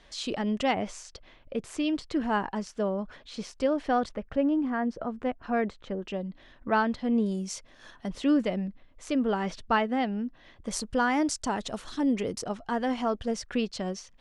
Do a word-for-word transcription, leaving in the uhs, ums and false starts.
she undressed, it seemed to her as though she still felt the clinging hands of the herd children round her knees, and through them, symbolized by them, the suppliant touch of hundreds of other helpless creatures